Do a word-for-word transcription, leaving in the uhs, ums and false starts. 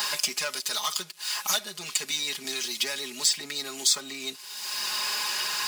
كتابة العقد عدد كبير من الرجال المسلمين المصلين